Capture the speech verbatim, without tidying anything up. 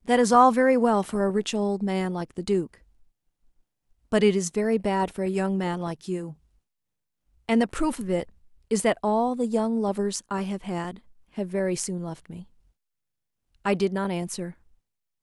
That is all very well for a rich old man like the Duke, but it is very bad for a young man like you. And the proof of it is that all the young lovers I have had have very soon left me." I did not answer.